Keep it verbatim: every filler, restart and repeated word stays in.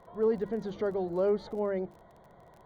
Really defensive struggle, low scoring.